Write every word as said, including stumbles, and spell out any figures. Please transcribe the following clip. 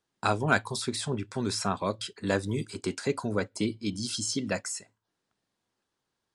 Avant la construction du pont de Saint-Roch, l'avenue était très convoitée et difficile d'accès.